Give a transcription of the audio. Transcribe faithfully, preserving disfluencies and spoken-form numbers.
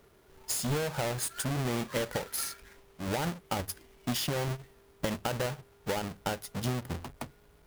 Seoul has two main airports, one at Incheon and other one at Gimpo.